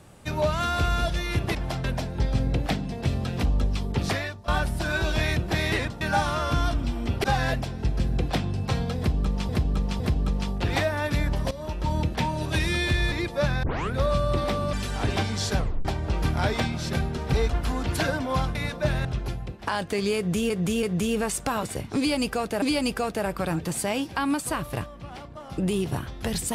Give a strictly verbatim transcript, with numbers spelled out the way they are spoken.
Atelier D e D e Diva Spause. Via Nicotera, via Nicotera quarantasei a Massafra. Diva per